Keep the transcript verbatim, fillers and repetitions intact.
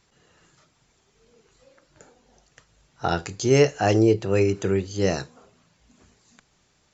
а где они твои друзья